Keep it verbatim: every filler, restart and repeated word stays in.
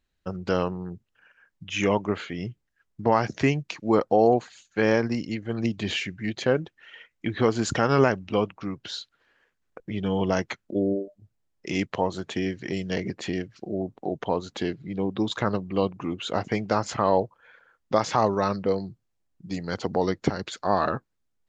and um, geography, but I think we're all fairly evenly distributed because it's kind of like blood groups, you know, like O, A positive, A negative, O, O positive, you know, those kind of blood groups. I think that's how that's how random the metabolic types are.